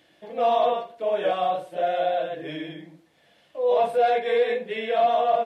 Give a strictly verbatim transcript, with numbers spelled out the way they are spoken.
Natt går jag sälung och sägen dia